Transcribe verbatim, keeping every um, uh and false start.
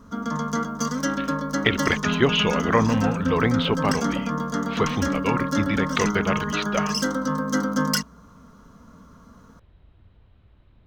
El prestigioso agrónomo Lorenzo Parodi fue fundador y director de la revista.